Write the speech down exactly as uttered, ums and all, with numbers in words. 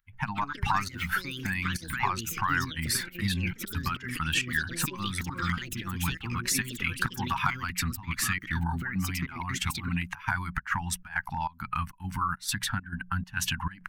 had a lot of positive things and positive priorities in the budget for this year. Some of those were dealing with public safety. A couple of the highlights on public safety were one million dollars to eliminate the highway patrol's backlog of over six hundred untested rape